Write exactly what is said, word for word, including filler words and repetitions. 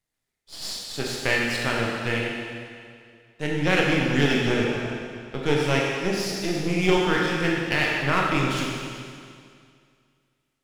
suspense kind of thing, then you gotta be really good at that. Because like this is mediocre even at not being super.